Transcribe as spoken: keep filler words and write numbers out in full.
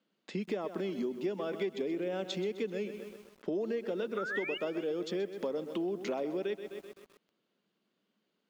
ઠીક છે, આપણે યોગ્ય માર્ગે જઈ રહ્યા છીએ કે નહીં? ફોન એક અલગ રસ્તો બતાવી રહ્યો છે, પરંતુ ડ્રાઈવર એક